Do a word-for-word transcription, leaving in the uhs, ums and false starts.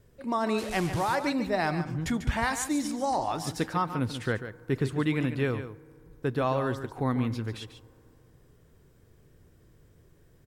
money and bribing them mm-hmm. to pass these laws. It's a confidence trick, because what are you going to do? The dollar is the core means of exchange.